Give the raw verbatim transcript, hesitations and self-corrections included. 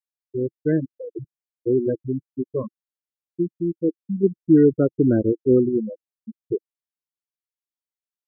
Their grandfather, they let him speak on, thinking that he would hear about the matter early enough to speak.